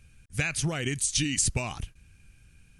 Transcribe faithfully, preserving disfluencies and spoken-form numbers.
That's right, it's G-Spot.